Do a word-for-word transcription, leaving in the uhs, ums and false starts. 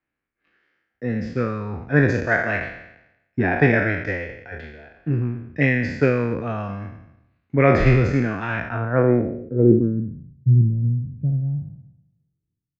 And so I think it's a pra- like, yeah, I think every day I do that. Mm-hmm. And so um, what I'll do is, you know, I, I'm an early, early bird, early morning kind of guy.